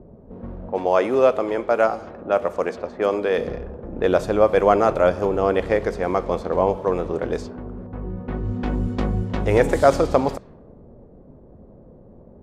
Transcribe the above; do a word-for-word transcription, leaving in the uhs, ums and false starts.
como ayuda también para la reforestación de, de la selva peruana a través de una O N G que se llama Conservamos Pro Naturaleza. En este caso estamos